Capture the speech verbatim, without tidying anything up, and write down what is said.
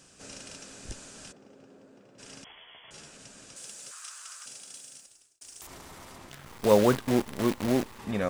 Well, we'll, we'll, we'll, we'll you know,